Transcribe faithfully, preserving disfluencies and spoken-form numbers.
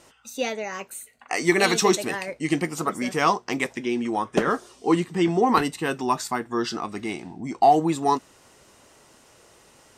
She has her axe. Uh, you're going to have a choice to make. Art. You can pick this up at retail and get the game you want there, or you can pay more money to get a deluxe fight version of the game. We always want...